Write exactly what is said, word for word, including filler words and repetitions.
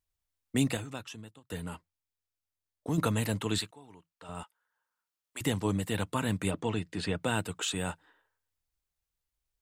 Minkä hyväksymme totena? Kuinka meidän tulisi kouluttaa? Miten voimme tehdä parempia poliittisia päätöksiä?